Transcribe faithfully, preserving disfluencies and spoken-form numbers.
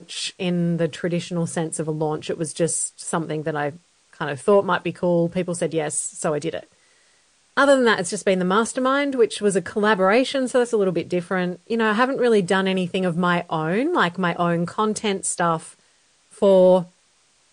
in the traditional sense of a launch. It was just something that I kind of thought might be cool. People said yes, so I did it. Other than that, it's just been the mastermind, which was a collaboration, so that's a little bit different. You know, I haven't really done anything of my own, like my own content stuff for